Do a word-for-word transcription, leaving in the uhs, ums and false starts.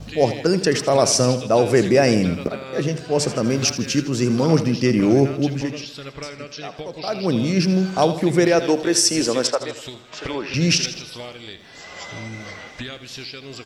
Importante a instalação da U V B A M, para que a gente possa também discutir para os irmãos do interior o objetivo de dar protagonismo ao que o vereador precisa. Nós sabemos logística.